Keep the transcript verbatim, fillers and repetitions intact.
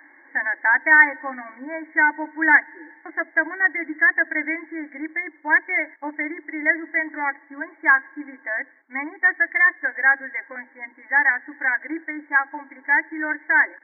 Sănătatea, economiei și a populației. O săptămână dedicată prevenției gripei poate oferi prilejul pentru acțiuni și activități menite să crească gradul de conștientizare asupra gripei și a complicațiilor sale.